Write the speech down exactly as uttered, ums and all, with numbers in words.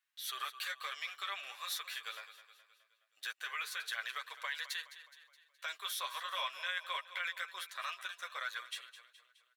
ସୁରକ୍ଷାକର୍ମୀଙ୍କର ମୁହଁ ଶୁଖିଗଲା ଯେତେବେଳେ ସେ ଜାଣିବାକୁ ପାଇଲେ ଯେ ତାଙ୍କୁ ସହରର ଅନ୍ୟ ଏକ ଅଟ୍ଟାଳିକାକୁ ସ୍ଥାନାନ୍ତରିତ କରାଯାଉଛି।